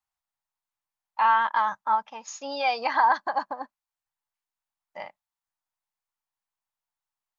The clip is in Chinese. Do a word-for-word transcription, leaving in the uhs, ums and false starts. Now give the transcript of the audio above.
啊啊，OK，心愿要。对。